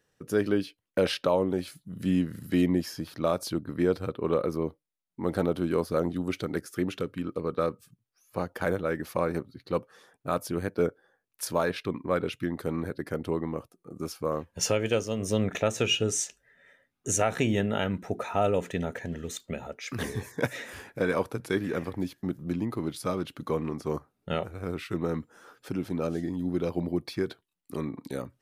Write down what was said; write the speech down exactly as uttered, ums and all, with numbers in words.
Tatsächlich erstaunlich, wie wenig sich Lazio gewehrt hat. Oder also, man kann natürlich auch sagen, Juve stand extrem stabil, aber da war keinerlei Gefahr. Ich, ich glaube, Lazio hätte zwei Stunden weiterspielen können, hätte kein Tor gemacht. Das war Es war wieder so ein, so ein klassisches Sarri in einem Pokal, auf den er keine Lust mehr hat, Spiel. Er hat ja auch tatsächlich einfach nicht mit Milinkovic-Savic begonnen und so. Ja. Er hat schön beim Viertelfinale gegen Juve da rumrotiert. Und ja,